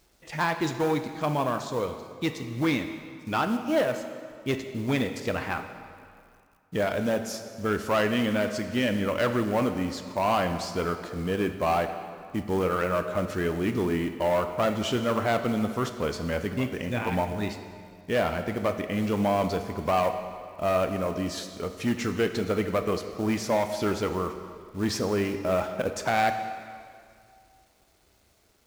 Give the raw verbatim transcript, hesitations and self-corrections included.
Attack is going to come on our soils. It's when. Not an if, it's when it's going to happen. Yeah, and that's very frightening, and that's, again, you know, every one of these crimes that are committed by people that are in our country illegally are crimes that should have never happened in the first place. I mean, I think about the Angel Moms. Yeah, I think about the Angel Moms. I think about, uh, you know, these uh, future victims. I think about those police officers that were recently uh, attacked.